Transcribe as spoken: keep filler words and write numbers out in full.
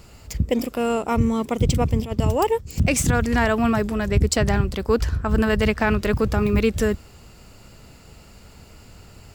pentru că am participat pentru a doua oară. Extraordinară, mult mai bună decât cea de anul trecut, având în vedere că anul trecut am nimerit